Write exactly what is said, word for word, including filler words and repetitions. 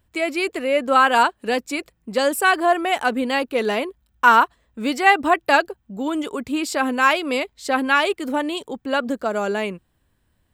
सत्यजीत रे द्वारा रचित जलसाघरमे अभिनय कयलनि आ विजय भट्टक 'गूंज उठी शहनाई' मे शहनाईक ध्वनि उपलब्ध करौलनि।